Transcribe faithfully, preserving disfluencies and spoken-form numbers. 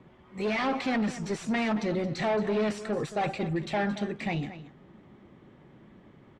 The alchemists dismounted and told the escorts they could return to the camp.